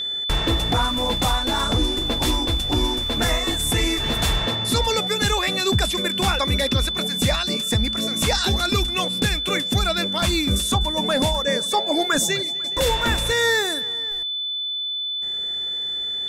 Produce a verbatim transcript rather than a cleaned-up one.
Vamos para la U, U, U, Messi. Somos los pioneros en educación virtual. También hay clases presencial y semipresencial, con alumnos dentro y fuera del país. Somos los mejores, somos U Messi. U Messi.